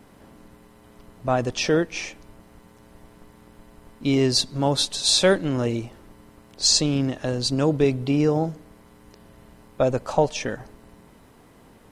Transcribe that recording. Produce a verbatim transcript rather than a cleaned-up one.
by the church is most certainly seen as no big deal by the culture.